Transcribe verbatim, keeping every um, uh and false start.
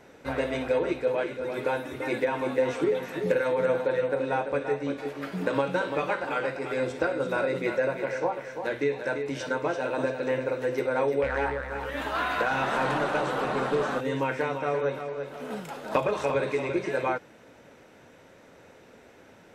Minggawi gawai bagikan tidak mendaswi derawa-rawa kalian terlapat di Ramadan bakat ada ke Ustaz lari bedara kaswa dari tertis nabat agak kalian terjadi berawal dah karena tas terus dari masyarakat kabel kabar kini kita